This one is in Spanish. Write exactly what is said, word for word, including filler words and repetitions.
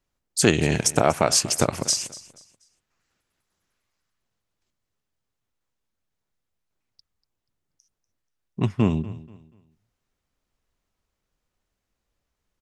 Sí, estaba fácil, estaba fácil. Ujú.